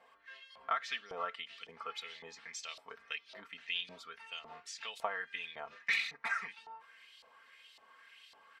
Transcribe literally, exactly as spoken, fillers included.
I actually really like putting clips of music and stuff with like goofy themes, with um, Skullfire being um,